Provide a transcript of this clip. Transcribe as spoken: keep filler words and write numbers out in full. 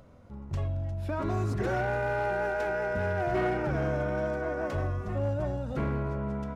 Fellas, girl,